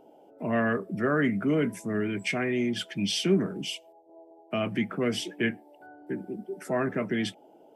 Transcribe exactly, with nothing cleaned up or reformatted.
are very good for the Chinese consumers uh, because it, it foreign companies